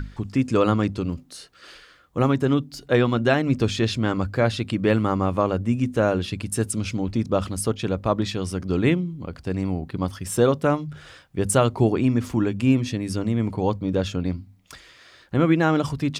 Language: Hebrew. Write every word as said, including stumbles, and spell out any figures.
איכותית לעולם העיתונות. עולם העיתונות היום עדיין מתאושש מהמכה שקיבל מהמעבר לדיגיטל, שקיצץ משמעותית בהכנסות של הפאבלישרס הגדולים, הקטנים הוא כמעט חיסל אותם, ויצר קוראים מפולגים שניזונים ממקורות מידע שונים. האם הבינה המלאכותית